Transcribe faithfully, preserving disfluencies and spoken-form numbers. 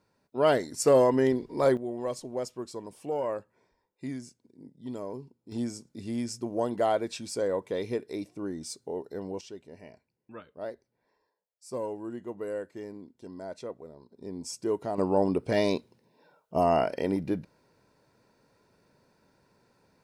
Right. So I mean, like when Russell Westbrook's on the floor, he's you know he's he's the one guy that you say, okay, hit eight threes, or and we'll shake your hand. Right. Right. So Rudy Gobert can can match up with him and still kind of roam the paint, uh, and he did